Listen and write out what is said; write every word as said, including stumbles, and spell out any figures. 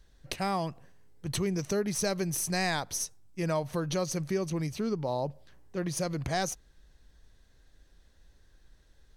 count between the thirty-seven snaps, you know, for Justin Fields when he threw the ball, thirty-seven passes.